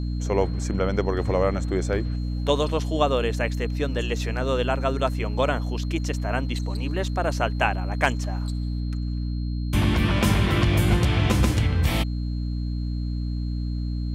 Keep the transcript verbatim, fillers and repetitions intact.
solo simplemente porque Fuenlabrada no estuviese ahí. Todos los jugadores, a excepción del lesionado de larga duración Goran Huskic, estarán disponibles para saltar a la cancha.